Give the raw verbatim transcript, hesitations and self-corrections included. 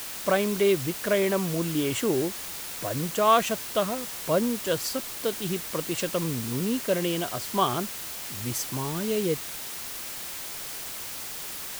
Prime day विक्रयणं मूल्येषु पञ्चाशत्तः पञ्चसप्ततिः प्रतिशतं न्यूनीकरणेन अस्मान् विस्माययत्।